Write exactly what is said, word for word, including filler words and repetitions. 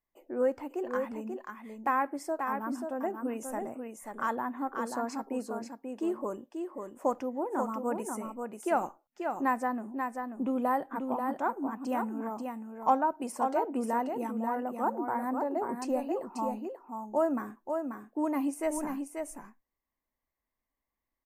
ৰৈ থাকিল আহিল তাৰ পিছত আলানহতলে ঘূৰি চালে আলানহত ওচৰ চাপি গল কি হল কি হল ফটোবোৰ নমাব দিছে কিয় কিয় নাজানো নাজানো দুলাল দুলালক মাতি আনো মাতি আনো অলপ পিছতে দুলাল ইয়ামৰ লগত বাৰান্দালে উঠি আহিল উঠি আহিল ঐ মা ঐ মা কোন আহিছে কোন আহিছে চা